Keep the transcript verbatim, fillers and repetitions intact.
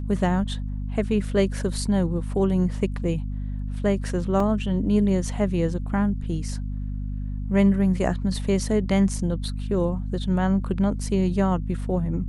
Without, heavy flakes of snow were falling thickly, flakes as large and nearly as heavy as a crown piece, rendering the atmosphere so dense and obscure that a man could not see a yard before him.